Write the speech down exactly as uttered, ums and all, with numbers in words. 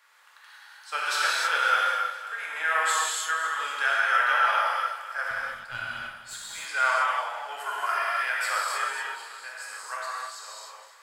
So I'm just going to put a pretty narrow strip of glue down here. I don't want to have it uh, squeeze out all over my bandsaw table against the rust. So